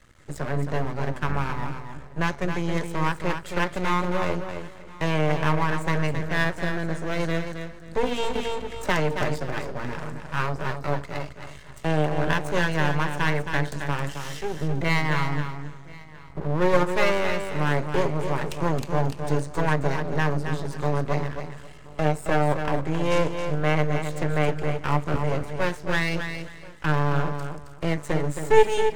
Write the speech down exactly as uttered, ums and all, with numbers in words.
So everything was going to come out. Nothing did, so I kept trekking all the way. And I want to say maybe five, ten minutes later, boom, tire pressure light went out. I was like, okay. And when I tell y'all, my tire pressure started shooting down real fast, like it was like boom, boom, just going down. Numbers was just going down. And so I did manage to make it off of the expressway uh, into the city.